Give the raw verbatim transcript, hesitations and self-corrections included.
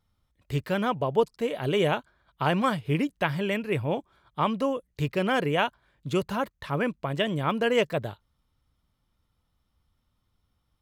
ᱴᱷᱤᱠᱟᱹᱱᱟ ᱵᱟᱵᱚᱫᱛᱮ ᱟᱞᱮᱭᱟᱜ ᱟᱭᱢᱟ ᱦᱤᱲᱤᱡ ᱛᱟᱦᱮᱸ ᱞᱮᱱ ᱨᱮᱦᱚᱸ ᱟᱢ ᱫᱚ ᱴᱷᱤᱠᱟᱹᱱᱟ ᱨᱮᱭᱟᱜ ᱡᱚᱛᱷᱟᱛ ᱴᱷᱟᱣᱮᱢ ᱯᱟᱸᱡᱟ ᱧᱟᱢ ᱫᱟᱲᱮ ᱟᱠᱟᱫᱟ ᱾